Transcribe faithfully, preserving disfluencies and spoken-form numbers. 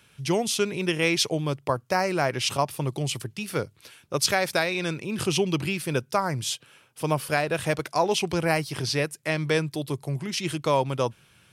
Johnson in de race om het partijleiderschap van de conservatieven. Dat schrijft hij in een ingezonden brief in de Times. Vanaf vrijdag heb ik alles op een rijtje gezet en ben tot de conclusie gekomen dat